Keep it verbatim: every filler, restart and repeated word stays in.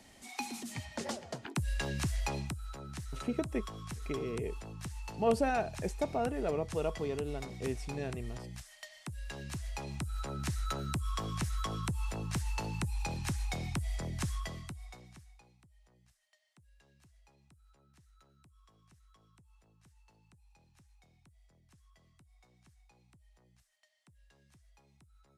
Fíjate que, o sea, está padre la verdad poder apoyar el, el cine de animación.